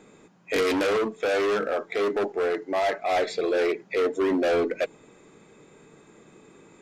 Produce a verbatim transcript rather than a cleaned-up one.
A node failure or cable break might isolate every node.